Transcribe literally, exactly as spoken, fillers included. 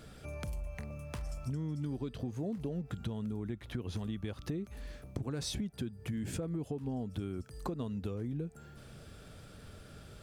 Nous nous retrouvons donc dans nos lectures en liberté pour la suite du fameux roman de Conan Doyle,